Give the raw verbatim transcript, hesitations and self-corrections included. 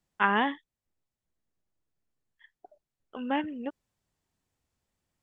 À, ممنوع.